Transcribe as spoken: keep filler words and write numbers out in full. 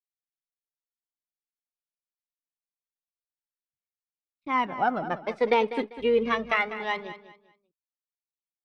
ใช่แบบว่าเหมือนแบบไปแสดงจุดยืนทางการเมืองอย่าง